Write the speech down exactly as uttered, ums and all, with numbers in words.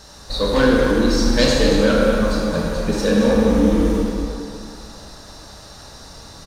Son rôle de police reste et demeure principal, spécialement au milieu.